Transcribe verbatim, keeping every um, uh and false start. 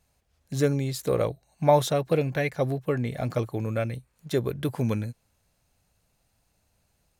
जोंनि स्ट'रआव मावसा फोरोंथाय खाबुफोरनि आंखालखौ नुनानै जोबोद दुखु मोनो।